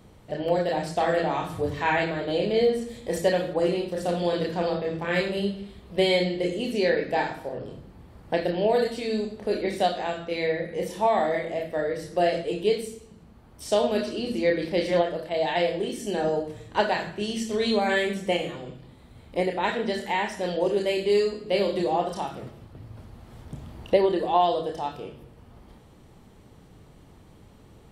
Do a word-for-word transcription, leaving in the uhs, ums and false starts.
The more that I started off with hi, my name is, instead of waiting for someone to come up and find me, then the easier it got for me. Like, the more that you put yourself out there, it's hard at first, but it gets so much easier because you're like, okay, I at least know I got these three lines down. And if I can just ask them, what do they do? They will do all the talking. They will do all of the talking.